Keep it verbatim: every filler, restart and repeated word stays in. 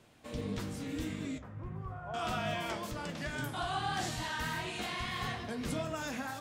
All I am, all I am, and all I have.